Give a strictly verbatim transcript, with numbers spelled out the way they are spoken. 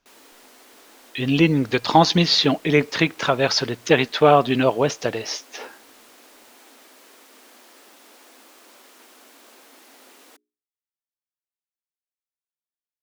Une ligne de transmission électrique traverse le territoire du nord-ouest à l'est.